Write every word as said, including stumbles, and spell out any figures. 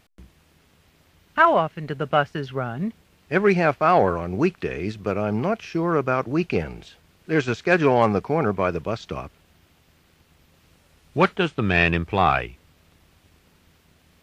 How often do the buses run? Every half hour on weekdays, but I'm not sure about weekends. There's a schedule on the corner by the bus stop. What does the man imply?